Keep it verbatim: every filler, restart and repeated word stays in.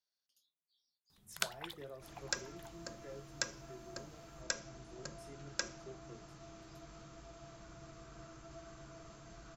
Zwei der als Problemkinder geltenden Bewohner haben im Wohnzimmer gekocht.